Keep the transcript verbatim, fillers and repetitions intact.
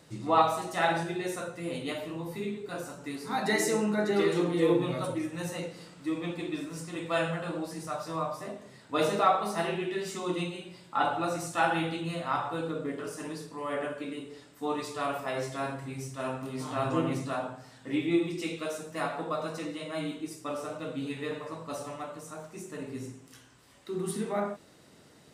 वो आपसे चार्ज भी ले सकते हैं या फिर वो फ्री भी कर सकते हैं। हाँ, जैसे उनका जो जो भी उनका बिजनेस है, जो भी उनके बिजनेस की रिक्वायरमेंट है उस हिसाब से वो आपसे, वैसे तो आपको सारी डिटेल शो हो जाएगी। आर प्लस स्टार रेटिंग है, आपको एक बेटर सर्विस प्रोवाइडर के लिए four star, five star, three star, to star, one star review भी चेक कर सकते हैं। आपको पता चल जाएगा ये इस पर्सन का बिहेवियर मतलब कस्टमर के साथ किस तरीके से। तो दूसरी बात